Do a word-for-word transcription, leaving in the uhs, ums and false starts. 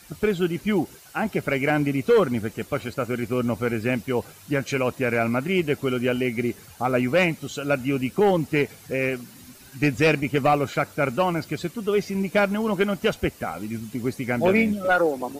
ha preso di più anche fra i grandi ritorni, perché poi c'è stato il ritorno per esempio di Ancelotti al Real Madrid, quello di Allegri alla Juventus, l'addio di Conte, eh, De Zerbi che va allo Shakhtar Donetsk. Se tu dovessi indicarne uno che non ti aspettavi di tutti questi cambiamenti, Mourinho alla Roma,